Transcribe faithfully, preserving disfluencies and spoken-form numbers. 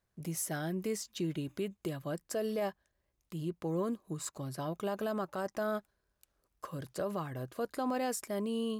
दिसान दीस G D P देंवत चल्ल्या ती पळोवन हुस्को जावंक लागला म्हाका आतां. खर्च वाडत वतलो मरे असल्यांनी.